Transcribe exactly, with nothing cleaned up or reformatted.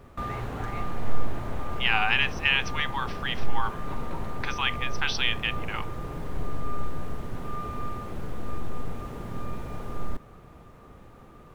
Yeah, and it's and it's way more freeform, because like especially in, in you know.